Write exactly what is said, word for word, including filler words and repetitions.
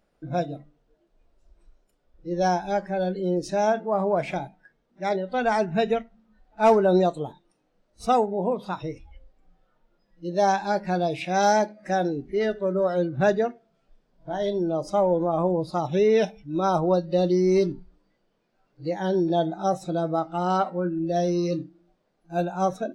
الفجر إذا أكل الإنسان وهو شاك، يعني طلع الفجر أو لم يطلع صومه صحيح. إذا أكل شاكا في طلوع الفجر فإن صومه صحيح. ما هو الدليل؟ لأن الأصل بقاء الليل، الأصل